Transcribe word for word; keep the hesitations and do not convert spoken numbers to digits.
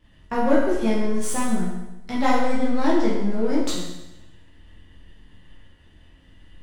I work with him in the summer, and I live in London in the winter.